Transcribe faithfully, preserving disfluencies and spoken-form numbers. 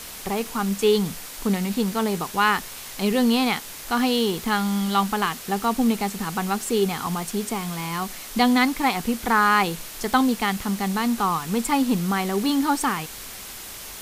ไร้ความจริงคุณอนุทินก็เลยบอกว่าไอ้เรื่องนี้เนี่ยก็ให้ทางรองปลัดแล้วก็ผู้อำนวยการสถาบันวัคซีนเนี่ยออกมาชี้แจงแล้วดังนั้นใครอภิปรายจะต้องมีการทำการบ้านก่อนไม่ใช่เห็นไมค์แล้ววิ่งเข้าใส่